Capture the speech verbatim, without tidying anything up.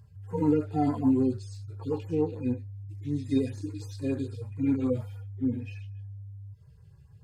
From that time onwards, the cultural and ecclesiastic status of Pinneberg diminished.